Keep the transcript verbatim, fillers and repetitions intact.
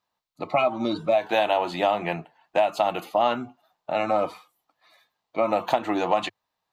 The problem is back then I was young and that sounded fun. I don't know if going to a country with a bunch of